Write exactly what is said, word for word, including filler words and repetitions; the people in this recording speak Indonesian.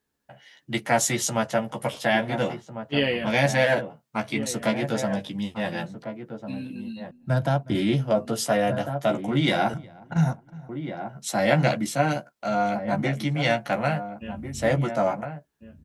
dikasih semacam kepercayaan gitu loh. Iya, iya. Makanya saya makin iya, suka iya, gitu iya. sama kimia kan. Suka gitu sama hmm. kimia. Nah tapi waktu saya nah, daftar tapi, kuliah, kuliah, saya nggak bisa uh, ngambil kimia bisa, karena uh, saya buta warna.